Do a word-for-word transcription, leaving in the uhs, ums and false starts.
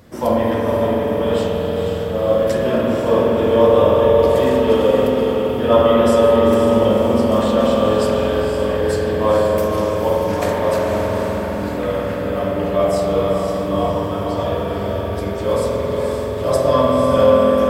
Familia ta din București, evident, după perioada de COVID, era bine să fim mai mulți, dar și așa este o schimbare foarte marcată când eram blocați la organizare restricțioasă. Și asta